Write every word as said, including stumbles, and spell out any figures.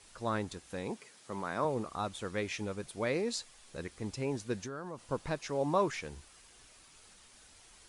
inclined to think, from my own observation of its ways, that it contains the germ of perpetual motion.